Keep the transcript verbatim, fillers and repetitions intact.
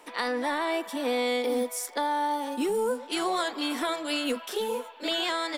I like it. It's like you, you want me hungry, you keep me on